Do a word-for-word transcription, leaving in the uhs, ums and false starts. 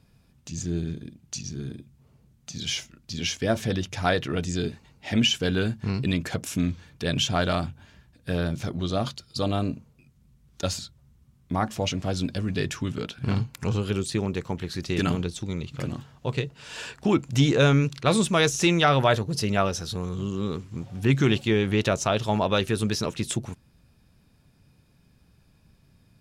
diese, diese, diese, diese Schwerfälligkeit oder diese Hemmschwelle mhm. in den Köpfen der Entscheider äh, verursacht, sondern dass Marktforschung quasi so ein Everyday-Tool wird. Ja. Mhm. Also Reduzierung der Komplexität genau. und der Zugänglichkeit. Genau. Okay, cool. Die, ähm, lass uns mal jetzt zehn Jahre weiter. Gut, zehn Jahre ist ja so ein willkürlich gewählter Zeitraum, aber ich will so ein bisschen auf die Zukunft.